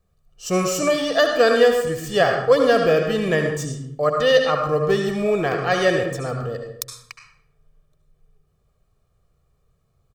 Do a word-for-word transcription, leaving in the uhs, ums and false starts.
Sonsono yi adwane afirifi a onya baabi nanti ɔde abrobe yi mu na ayɛ ne tenabre.